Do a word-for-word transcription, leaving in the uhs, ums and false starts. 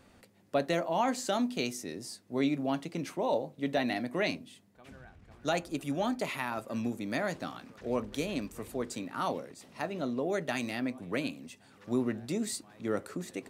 But there are some cases where you'd want to control your dynamic range. Like if you want to have a movie marathon or game for fourteen hours, having a lower dynamic range will reduce your acoustic